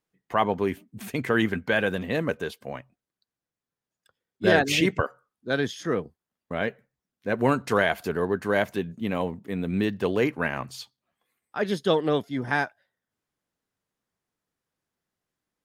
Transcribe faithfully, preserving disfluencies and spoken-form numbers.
probably think are even better than him at this point. That yeah, cheaper. That is true. Right? That weren't drafted or were drafted, you know, in the mid to late rounds. I just don't know if you have.